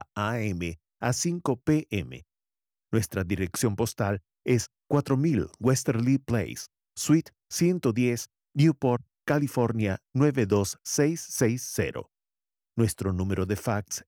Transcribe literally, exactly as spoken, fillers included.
a eme a cinco pe eme. Nuestra dirección postal es cuatro mil Westerly Place, Suite ciento diez, Newport, California nueve dos seis seis cero. Nuestro número de fax